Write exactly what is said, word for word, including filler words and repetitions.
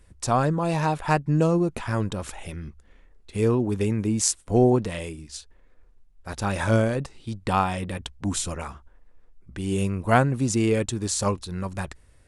time I have had no account of him, till within these four days, that I heard he died at Bussorah, being Grand Vizier to the Sultan of that